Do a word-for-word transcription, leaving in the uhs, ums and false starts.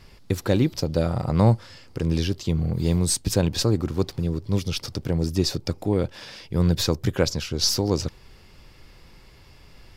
эвкалипта, да, оно принадлежит ему. Я ему специально писал, я говорю, вот мне вот нужно что-то прямо здесь вот такое. И он написал прекраснейшее соло.